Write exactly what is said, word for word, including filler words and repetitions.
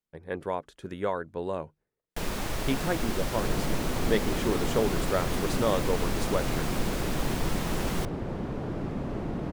and dropped to the yard below. He tightened the harness, making sure the shoulder straps were snug over his sweatshirt.